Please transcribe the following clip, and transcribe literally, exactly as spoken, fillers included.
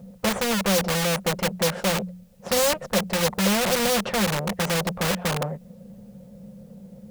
Mrs. Bolton knows they take their flight, so I expect to look more and more charming as I depart homeward.